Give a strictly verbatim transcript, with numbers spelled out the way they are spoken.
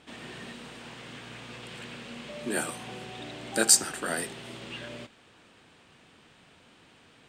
No, that's not right.